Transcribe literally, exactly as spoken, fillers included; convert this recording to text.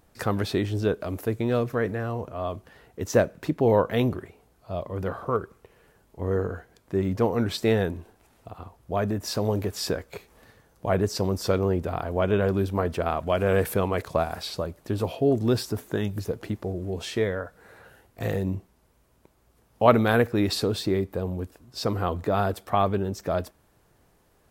conversations that I'm thinking of right now, um, it's that people are angry uh, or they're hurt or they don't understand uh, why did someone get sick? Why did someone suddenly die? Why did I lose my job? Why did I fail my class? Like, there's a whole list of things that people will share and automatically associate them with somehow God's providence, God's